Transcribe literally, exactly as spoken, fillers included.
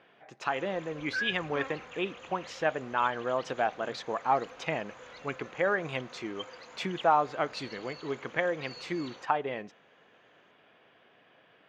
to tight end, and you see him with an eight point seven nine relative athletic score out of ten when comparing him to two thousand. Oh, excuse me, when, when comparing him to tight ends